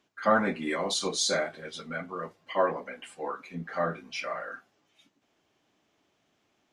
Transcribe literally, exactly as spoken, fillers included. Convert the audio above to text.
Carnegie also sat as a Member of Parliament for Kincardineshire.